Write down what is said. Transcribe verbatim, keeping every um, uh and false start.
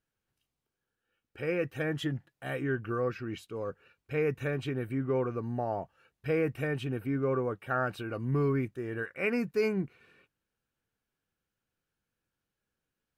Pay attention at your grocery store. Pay attention if you go to the mall. Pay attention if you go to a concert, a movie theater, anything.